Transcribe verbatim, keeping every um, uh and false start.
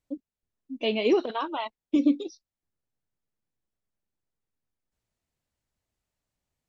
Kỳ nghỉ của tụi nó mà.